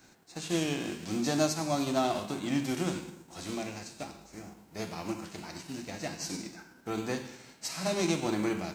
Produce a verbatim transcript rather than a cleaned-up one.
사실 문제나 상황이나 어떤 일들은 거짓말을 하지도 않고요. 내 마음을 그렇게 많이 힘들게 하지 않습니다. 그런데 사람에게 보냄을